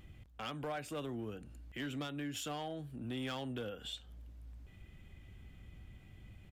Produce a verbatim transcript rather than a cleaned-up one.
I'm Bryce Leatherwood. Here's my new song, Neon Dust.